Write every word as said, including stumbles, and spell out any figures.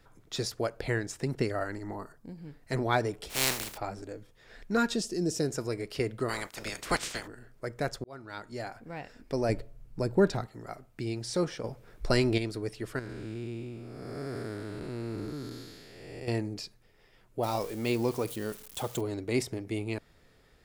just what parents think they are anymore, mm-hmm. and why they can be positive. Not just in the sense of like a kid growing up to be a Twitch streamer. Like that's one route, yeah. Right. But like like we're talking about, being social, playing games with your friends. And while it may look like you're tucked away in the basement, being in